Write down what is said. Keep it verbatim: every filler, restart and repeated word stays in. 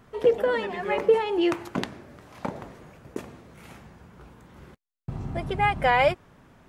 Keep going, I'm right behind you. Look at that, guys.